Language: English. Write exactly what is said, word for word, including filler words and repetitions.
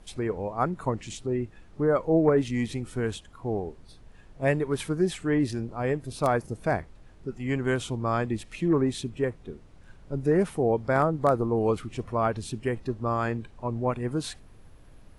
or unconsciously, we are always using first cause. And it was for this reason I emphasized the fact that the universal mind is purely subjective, and therefore bound by the laws which apply to subjective mind on whatever